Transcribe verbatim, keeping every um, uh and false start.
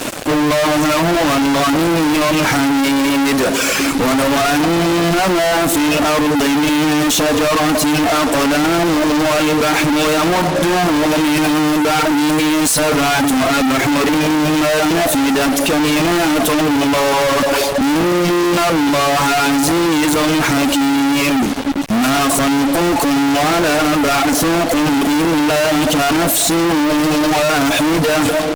الله هو الغني الحميد ولو أن ما في الأرض من شجرة أقلام والبحر يمده من بعده سبعة أبحر ما نفدت كلمات الله إن الله عزيز حكيم ما خلقكم ولا بعثكم إلا كنفس واحدة